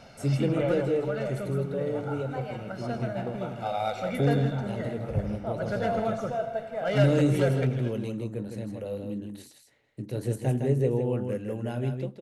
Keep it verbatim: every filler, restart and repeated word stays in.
Simplemente ayer que estuve todo el día no dice el Duolingo que no se demora dos minutos. Entonces tal vez debo volverlo un hábito